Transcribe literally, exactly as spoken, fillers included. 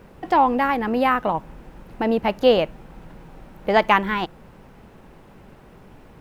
จองได้นะไม่ยากหรอกมันมีแพ็กเกจเดี๋ยวจัดการให้